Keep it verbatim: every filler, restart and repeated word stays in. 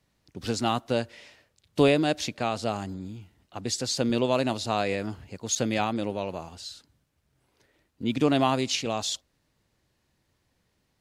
Dobře znáte, to je mé přikázání, abyste se milovali navzájem, jako jsem já miloval vás. Nikdo nemá větší lásku